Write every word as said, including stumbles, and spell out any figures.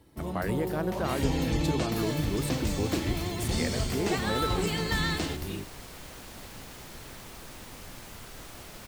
பழைய காலத்து ஆளுங்க நினைச்சிருவாங்களோன்னு யோசிக்கும் போது எனக்கே என் மேல